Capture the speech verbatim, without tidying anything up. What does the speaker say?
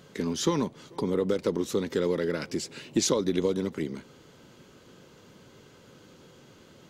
che non sono come Roberta Bruzzone che lavora gratis, i soldi li vogliono prima.